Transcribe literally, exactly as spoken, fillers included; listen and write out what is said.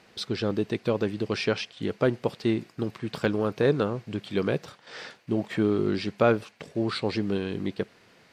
parce que j'ai un détecteur d'avis de recherche qui n'a pas une portée non plus très lointaine, hein, deux kilomètres. Donc euh, j'ai pas trop changé mes, mes capacités.